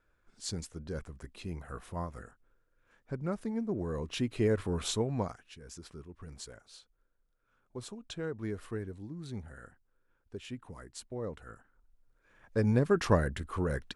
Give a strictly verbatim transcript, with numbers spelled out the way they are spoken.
since the death of the king her father, had nothing in the world she cared for so much as this little princess, was so terribly afraid of losing her that she quite spoiled her, and never tried to correct